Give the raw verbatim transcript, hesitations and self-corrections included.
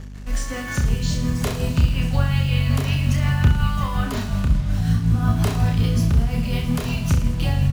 Expectations, they keep weighing me down. My heart is begging me to get